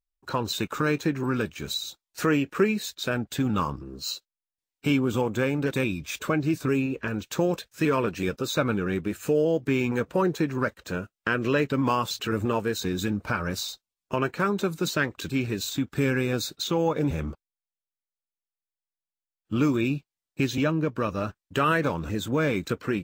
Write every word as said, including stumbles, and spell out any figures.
consecrated religious, three priests and two nuns. He was ordained at age twenty-three and taught theology at the seminary before being appointed rector, and later master of novices in Paris, on account of the sanctity his superiors saw in him. Louis, his younger brother, died on his way to preach